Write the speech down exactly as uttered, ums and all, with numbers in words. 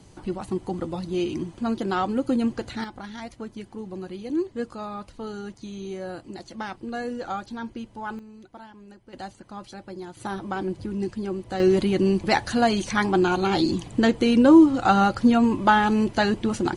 ពីវត្តសង្គមរបស់យើងក្នុងចំណោមនោះគឺខ្ញុំគិតថាប្រហែលធ្វើជាគ្រូបង្រៀនឬក៏ធ្វើជាអ្នកច្បាប់នៅឆ្នាំពីរពាន់ប្រាំនៅពេលដែលសាកលវិទ្យាល័យបញ្ញាសាស្ត្របានបញ្ជូននឹងខ្ញុំទៅរៀនវគ្គខ្លីខាងបណ្ណាល័យនៅទីនោះខ្ញុំបានទៅទស្សន